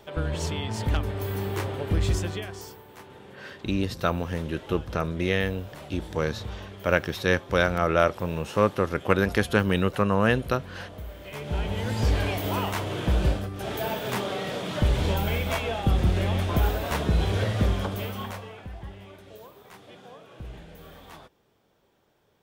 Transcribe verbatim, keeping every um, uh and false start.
Never sees coming. Hopefully she says yes. Y estamos en YouTube también, y pues para que ustedes puedan hablar con nosotros. Recuerden que esto es Minuto noventa.